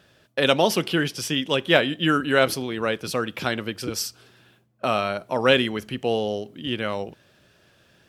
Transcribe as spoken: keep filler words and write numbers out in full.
And I'm also curious to see, like, yeah, you're you're absolutely right. This already kind of exists uh, already with people, you know,